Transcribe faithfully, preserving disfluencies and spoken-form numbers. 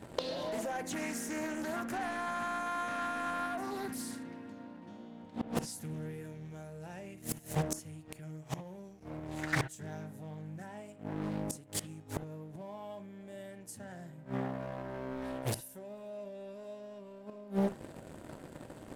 Is like chasing the clouds. The story of my life, I take her home, I drive all night to keep her warm in time. It's frozen.